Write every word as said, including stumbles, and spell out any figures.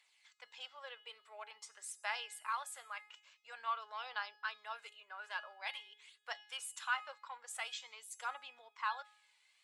the people that have been brought into the space, Alison, like, you're not alone. I, I know that you know that already, but this type of conversation is going to be more palatable.